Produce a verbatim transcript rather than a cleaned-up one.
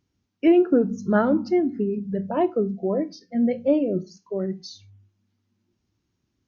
It includes Mount Tinfi, the Picos Gorge, and the Ayos Gorge.